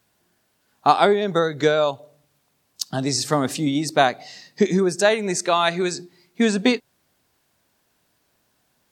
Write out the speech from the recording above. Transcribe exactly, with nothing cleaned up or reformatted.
Uh, I remember a girl, and this is from a few years back, who, who was dating this guy who was he was a bit